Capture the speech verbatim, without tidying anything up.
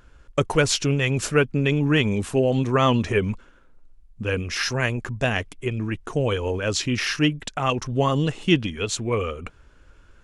A questioning, threatening ring formed round him, then shrank back in recoil as he shrieked out one hideous word.